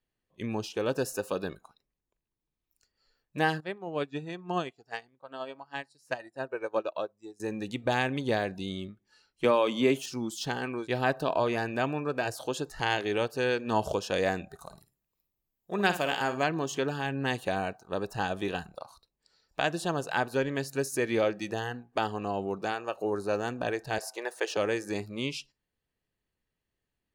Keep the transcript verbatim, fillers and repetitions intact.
این مشکلات استفاده میکنیم. نحوه مواجهه ما که تعیین میکنه آیا ما هرچه سریعتر به روال عادی زندگی برمیگردیم یا یک روز، چند روز یا حتی آیندهمون رو دستخوش تغییرات ناخوشایند بکنیم. اون نفر اول مشکل رو حل نکرد و به تعویق انداخت. بعدش هم از ابزاری مثل سریال دیدن، بهانه آوردن و غر زدن برای تسکین فشارهای ذهنیش